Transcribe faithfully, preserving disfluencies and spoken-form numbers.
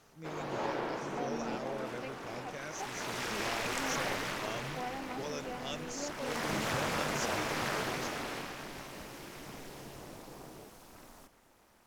meaning the full hour of every podcast needs to be a guy saying um while an unspoken or unspeaking